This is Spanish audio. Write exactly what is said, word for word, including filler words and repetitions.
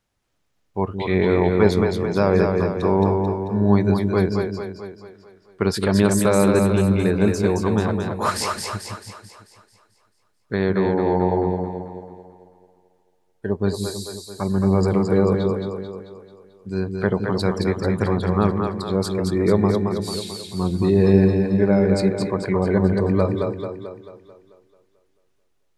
porque o pues o sabe de pronto muy después. Pero es que a mí hasta el inglés del C uno me da como cosas. Pero, pero pues al menos va a ser el B dos. De- pero con certificado internacional, ¿no? Tú sabes que el idioma es más, más bien gravecito para que lo valgan en todos lados.